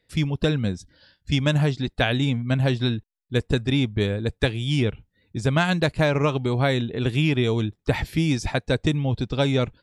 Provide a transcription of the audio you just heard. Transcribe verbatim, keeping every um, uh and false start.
في متلمذ، في منهج للتعليم، منهج للتدريب، للتغيير. إذا ما عندك هاي الرغبة وهاي الغيرة والتحفيز حتى تنمو وتتغير،